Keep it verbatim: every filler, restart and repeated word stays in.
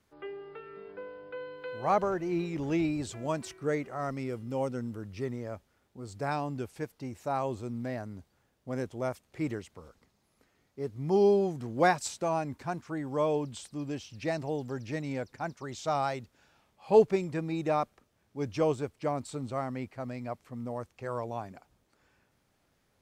Robert E. Lee's once great Army of Northern Virginia was down to fifty thousand men when it left Petersburg. It moved west on country roads through this gentle Virginia countryside, hoping to meet up with Joseph Johnston's army coming up from North Carolina.